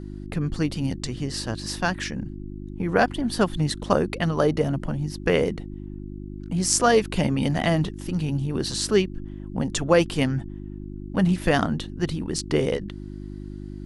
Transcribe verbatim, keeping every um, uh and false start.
completing it to his satisfaction. He wrapped himself in his cloak and lay down upon his bed. His slave came in and, thinking he was asleep, went to wake him, when he found that he was dead.